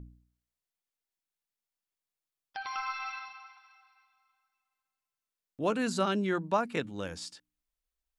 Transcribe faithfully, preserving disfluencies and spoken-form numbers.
What is on your bucket list?